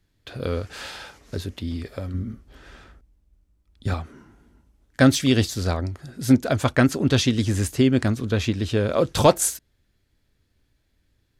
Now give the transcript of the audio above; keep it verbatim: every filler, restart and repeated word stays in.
Äh, also die, ähm, ja, ganz schwierig zu sagen. Es sind einfach ganz unterschiedliche Systeme, ganz unterschiedliche, trotz